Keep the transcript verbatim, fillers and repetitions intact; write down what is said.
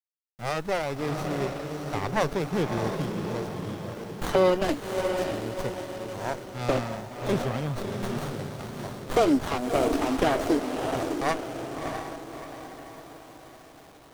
然后再来就是打炮最特别的地点在什么地方？车内。车内。好，那最喜欢用什么姿势？正常的床架式。好。